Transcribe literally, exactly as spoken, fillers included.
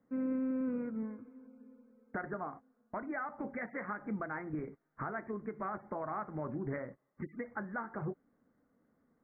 तर्जमा, और ये आपको कैसे हाकिम बनाएंगे हालांकि उनके पास तौरात मौजूद है जिसमें अल्लाह का हुक्म